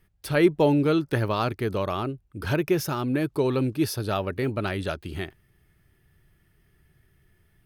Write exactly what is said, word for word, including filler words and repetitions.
تھئی پونگل تہوار کے دوران گھر کے سامنے کولم کی سجاوٹیں بنائی جاتی ہیں۔